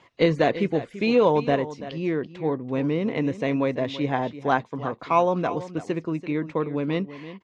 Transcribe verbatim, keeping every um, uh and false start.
is that people feel that it's geared toward women in the same way that she had flack from her column that was specifically geared toward women.